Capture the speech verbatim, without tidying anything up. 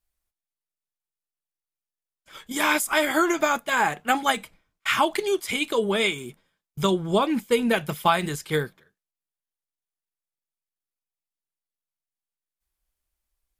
Yes, I heard about that. And I'm like, how can you take away the one thing that defined his character?